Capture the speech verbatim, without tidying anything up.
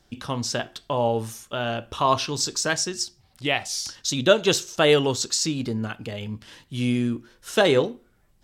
concept of uh, partial successes. Yes. So you don't just fail or succeed in that game. You fail,